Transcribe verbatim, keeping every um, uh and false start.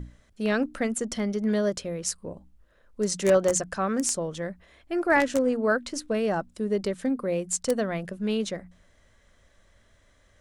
The young prince attended military school, was drilled as a common soldier, and gradually worked his way up through the different grades to the rank of major.